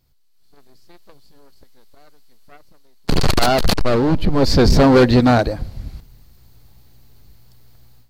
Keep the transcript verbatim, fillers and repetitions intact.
Solicito ao senhor secretário que faça a leitura da ata da última sessão ordinária.